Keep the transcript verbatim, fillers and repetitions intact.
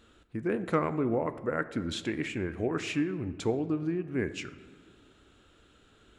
He then calmly walked back to the station at Horseshoe and told of the adventure.